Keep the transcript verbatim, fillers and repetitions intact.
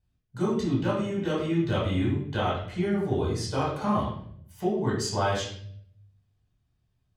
Go to www.peervoice.com forward slash